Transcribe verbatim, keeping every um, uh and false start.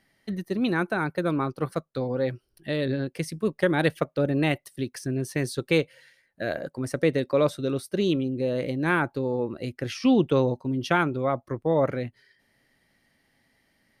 È determinata anche da un altro fattore, ehm, che si può chiamare fattore Netflix, nel senso che, ehm, come sapete il colosso dello streaming è nato è cresciuto cominciando a proporre